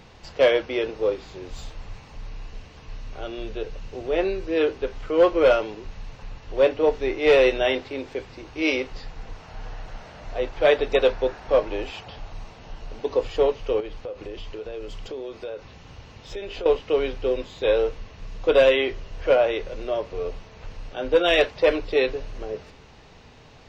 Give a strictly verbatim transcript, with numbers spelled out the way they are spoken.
Caribbean Voices. And when the, the program went off the air in nineteen fifty-eight, I tried to get a book published, a book of short stories published, but I was told that since short stories don't sell, could I try a novel? And then I attempted my